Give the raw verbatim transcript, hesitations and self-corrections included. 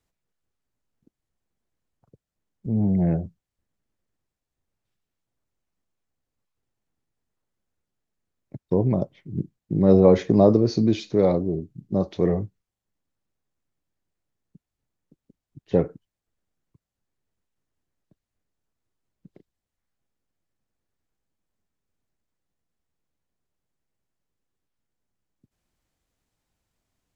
Hum, é. Tomara. Mas eu acho que nada vai substituir a água natural. Que é-